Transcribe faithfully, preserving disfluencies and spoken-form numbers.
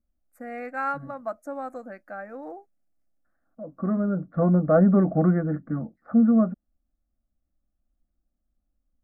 제가 네. 한번 맞춰봐도 될까요? 어, 그러면은 저는 난이도를 고르게 될게요. 상중하